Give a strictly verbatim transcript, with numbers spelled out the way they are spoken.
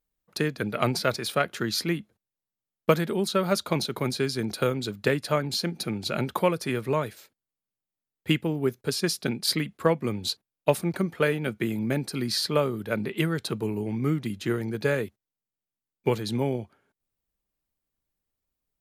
and unsatisfactory sleep, but it also has consequences in terms of daytime symptoms and quality of life. People with persistent sleep problems often complain of being mentally slowed and irritable or moody during the day. What is more,